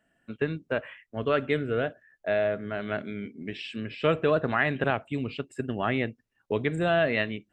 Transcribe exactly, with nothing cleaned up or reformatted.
انت انت موضوع الجيمز ده آه، ما ما مش مش شرط وقت معين تلعب فيه، ومش شرط سن معين. هو الجيمز ده يعني